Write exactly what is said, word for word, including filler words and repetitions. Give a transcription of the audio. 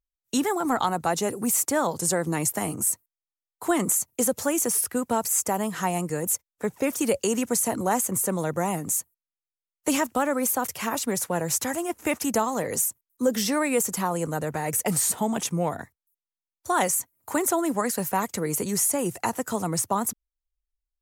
Even when we're on a budget, we still deserve nice things. Quince is a place to scoop up stunning high-end goods for fifty to eighty percent less than similar brands. They have buttery soft cashmere sweaters starting at fifty dollars, luxurious Italian leather bags, and so much more. Plus, Quince only works with factories that use safe, ethical, and responsible